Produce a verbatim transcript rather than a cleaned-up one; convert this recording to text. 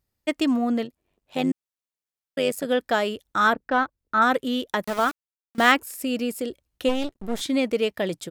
രണ്ടായിരത്തിമൂന്നിൽ Henry റേസുകൾക്കായി ആർക്കാ RE അഥവാ max സീരീസിൽ കെയ്ൽ ബുഷിനെതിരെ കളിച്ചു.